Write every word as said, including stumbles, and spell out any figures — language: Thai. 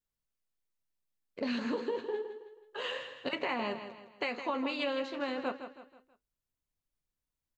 เอ้ยแต่แต่คนไม่เยอะใช่ไหมแบบ